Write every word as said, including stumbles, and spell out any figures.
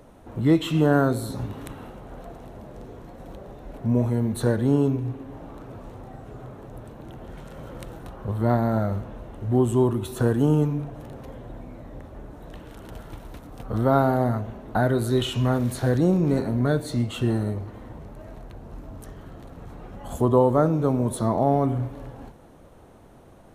یکی از مهمترین و بزرگترین و ارزشمندترین نعمتی که خداوند متعال